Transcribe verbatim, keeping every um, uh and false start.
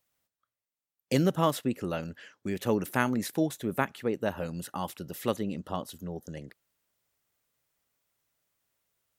In the past week alone, we were told of families forced to evacuate their homes after the flooding in parts of northern England.